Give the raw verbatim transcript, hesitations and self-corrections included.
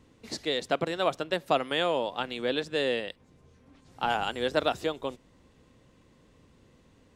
Es que está perdiendo bastante farmeo a niveles de... A, a niveles de relación con...